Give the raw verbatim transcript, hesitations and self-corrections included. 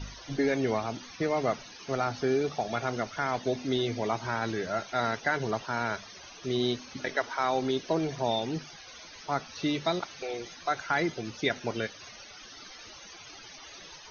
เดือนอยู่ครับที่ว่าแบบเวลาซื้อของมาทำกับข้าวปุ๊บมีโหระพาเหลืออ่าก้านโหระพามีใบกะเพรามีต้นหอมผักชีฝรั่งตะไคร้ผมเสียบหมดเลย